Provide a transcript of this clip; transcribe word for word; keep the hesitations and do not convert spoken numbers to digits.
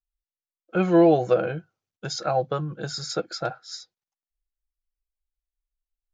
Overall, though, this album is a success.